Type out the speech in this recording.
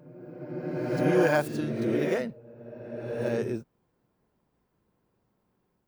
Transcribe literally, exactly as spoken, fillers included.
Do you have to do it again? Uh, it